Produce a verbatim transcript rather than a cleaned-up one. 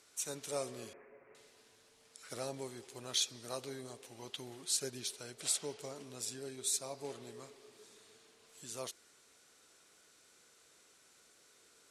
centralni hramovi po našim gradovima, pogotovo sedišta episkopa, nazivaju sabornima. I zašto?